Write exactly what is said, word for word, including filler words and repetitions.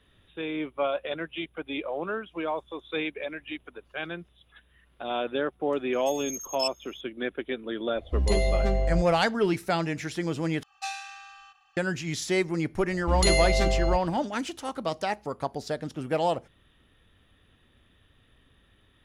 save uh, energy for the owners. We also save energy for the tenants. Uh, therefore, the all-in costs are significantly less for both sides. And what I really found interesting was when you energy you saved when you put in your own device into your own home. Why don't you talk about that for a couple seconds? Because we've got a lot of